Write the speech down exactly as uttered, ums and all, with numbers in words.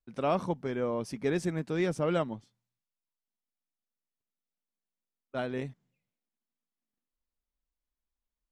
el trabajo, pero si querés en estos días hablamos. Dale.